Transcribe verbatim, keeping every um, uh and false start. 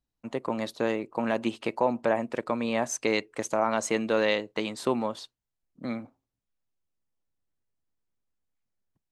con esto de- con las disque compras, entre comillas, que, que estaban haciendo de, de insumos. Mm,